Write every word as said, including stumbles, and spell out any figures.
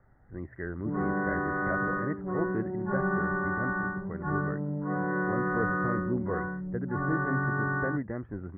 Something Scaramucci, Skybridge Capital, and its quoted investor redemptions, according to Bloomberg. One source is telling Bloomberg that the decision to suspend redemptions was